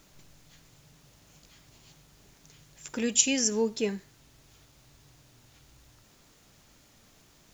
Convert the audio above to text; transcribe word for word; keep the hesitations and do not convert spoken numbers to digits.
включи звуки